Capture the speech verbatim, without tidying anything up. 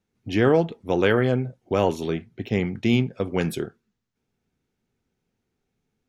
Gerald Valerian Wellesley became Dean of Windsor.